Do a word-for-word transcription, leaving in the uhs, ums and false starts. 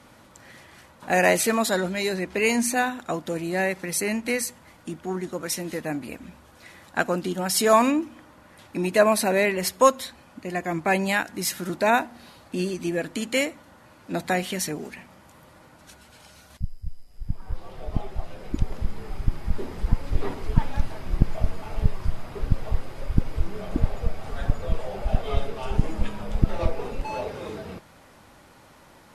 Agradecemos a los medios de prensa, autoridades presentes y público presente también. A continuación, invitamos a ver el spot de la campaña Disfrutá y Divertite, Nostalgia Segura.